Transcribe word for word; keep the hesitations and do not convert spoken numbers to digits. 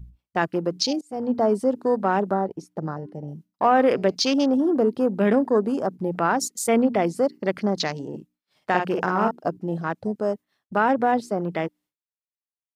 ताकि बच्चे सैनिटाइज़र को बार-बार इस्तेमाल करें। और बच्चे ही नहीं बल्कि बड़ों को भी अपने पास सैनिटाइज़र रखना चाहिए ताकि आप अपने हाथों पर बार-बार सैनिटाइज़र